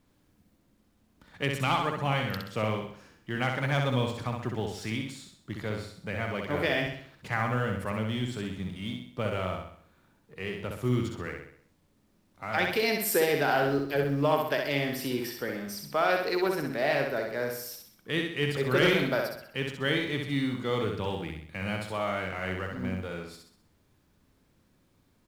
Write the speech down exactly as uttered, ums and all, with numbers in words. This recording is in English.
It's not recliner, so you're not going to have the most comfortable seats because they have like okay. a counter in front of you so you can eat, but uh, it, the food's great. I, I can't say that I, I love the A M C experience, but it wasn't bad, I guess. It, it's it great. Been better. It's great if you go to Dolby, and that's why I recommend mm-hmm. as